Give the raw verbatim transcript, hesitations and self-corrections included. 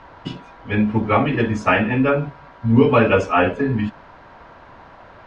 Nicht, wenn Programme ihr Design ändern, nur weil das alte nicht